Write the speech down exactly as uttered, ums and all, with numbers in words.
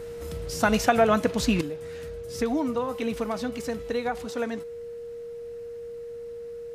sana y salva lo antes posible. Segundo, que la información que se entrega fue solamente